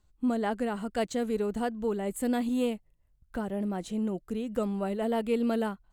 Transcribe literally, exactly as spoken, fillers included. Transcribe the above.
मला ग्राहकाच्या विरोधात बोलायचं नाहीये, कारण माझी नोकरी गमवायला लागेल मला.